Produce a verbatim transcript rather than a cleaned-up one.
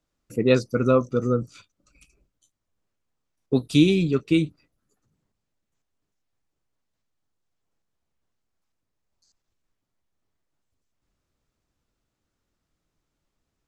Ferias, perdón, perdón. Ok, ok.